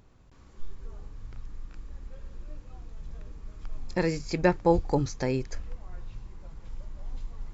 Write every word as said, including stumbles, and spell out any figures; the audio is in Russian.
ради тебя пауком стоит